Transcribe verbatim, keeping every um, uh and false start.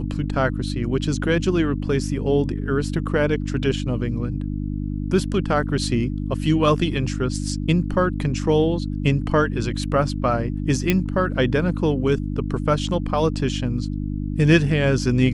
plutocracy which has gradually replaced the old aristocratic tradition of England. This plutocracy, a few wealthy interests, in part controls, in part is expressed by, is in part identical with the professional politicians, and it has, in the